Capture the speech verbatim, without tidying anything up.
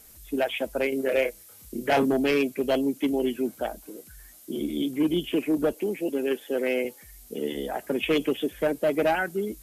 si lascia prendere dal momento, dall'ultimo risultato. Il, il giudizio sul Gattuso deve essere eh, a trecentosessanta gradi